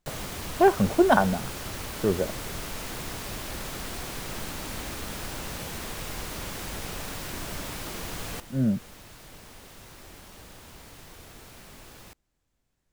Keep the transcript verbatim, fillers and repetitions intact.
那很困难的，是不是？嗯。